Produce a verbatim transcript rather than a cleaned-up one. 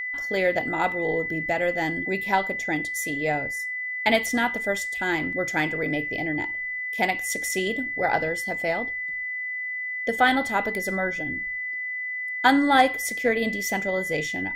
clear that mob rule would be better than recalcitrant C E Os. And it's not the first time we're trying to remake the internet. Can it succeed where others have failed? The final topic is immersion. Unlike security and decentralization,